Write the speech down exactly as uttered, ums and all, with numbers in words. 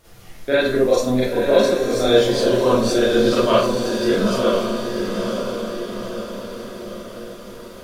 Пять групп основных вопросов, касающихся реформы Совета Безопасности сетей,